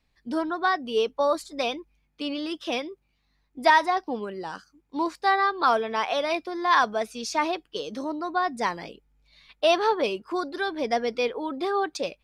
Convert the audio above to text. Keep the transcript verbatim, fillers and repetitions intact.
ধন্যবাদ দিয়ে পোস্ট দেন। তিনি লিখেন, জাজাকুমুল্লাহ, মুফতারাম মাওলানা এনায়েতুল্লাহ আব্বাসী সাহেবকে ধন্যবাদ জানাই। এভাবেই ক্ষুদ্র ভেদাভেদের ঊর্ধ্বে ওঠে